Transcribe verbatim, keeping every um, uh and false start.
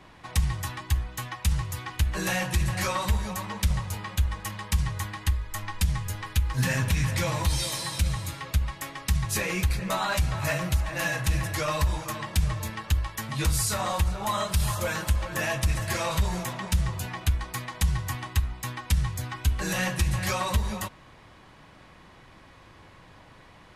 Let it go. Let it go. Take my hand, let it go. You're someone's friend, let it go. Let it go.